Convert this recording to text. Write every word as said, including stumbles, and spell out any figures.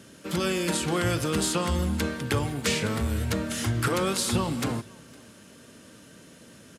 Place where the sun don't shine, 'cause someone